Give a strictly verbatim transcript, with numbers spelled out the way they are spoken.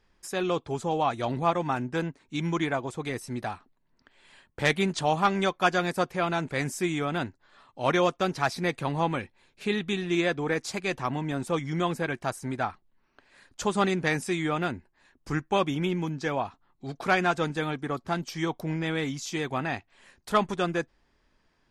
셀러 도서와 영화로 만든 인물이라고 소개했습니다. 백인 저항력 가정에서 태어난 벤스 의원은 어려웠던 자신의 경험을 힐빌리의 노래 책에 담으면서 유명세를 탔습니다. 초선인 벤스 의원은 불법 이민 문제와 우크라이나 전쟁을 비롯한 주요 국내외 이슈에 관해 트럼프 전 대통령이